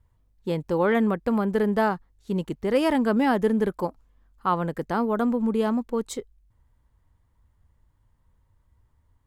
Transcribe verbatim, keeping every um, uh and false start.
என் தோழன் மட்டும் வந்திருந்தா இன்னிக்கு திரையரங்கமே அதிர்ந்திருக்கும். அவனுக்கு தான் உடம்பு முடியாம போச்சு.